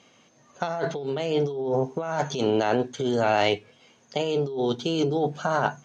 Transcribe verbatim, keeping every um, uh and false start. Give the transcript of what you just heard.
ถ้าคุณไม่รู้ว่าสิ่งนั้นคืออะไร ให้ดูที่รูปภาพ